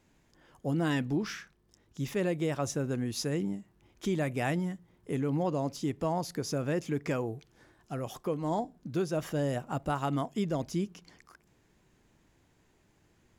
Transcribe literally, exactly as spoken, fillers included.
On a un Bush qui fait la guerre à Saddam Hussein, qui la gagne, et le monde entier pense que ça va être le chaos. Alors comment deux affaires apparemment identiques